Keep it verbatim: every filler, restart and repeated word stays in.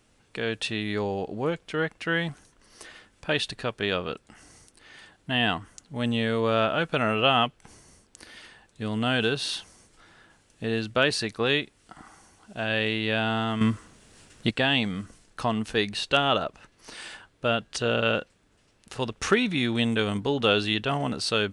go to your work directory, paste a copy of it. Now, when you uh, open it up, you'll notice it is basically a um, your game config startup. But uh, for the preview window in Bulldozer, you don't want it so